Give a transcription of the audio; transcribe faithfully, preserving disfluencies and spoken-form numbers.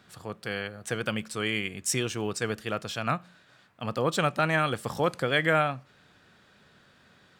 לפחות הצוות המקצועי הציר שהוא רוצה בתחילת השנה. המטרות של נתניה, לפחות כרגע,